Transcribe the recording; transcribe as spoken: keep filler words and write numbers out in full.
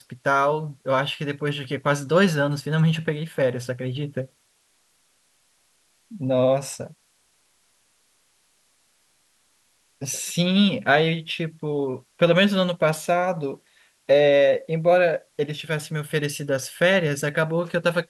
hospital. Eu acho que depois de quê? Quase dois anos, finalmente eu peguei férias, você acredita? Nossa. Sim, aí, tipo, pelo menos no ano passado, é, embora eles tivessem me oferecido as férias, acabou que eu tava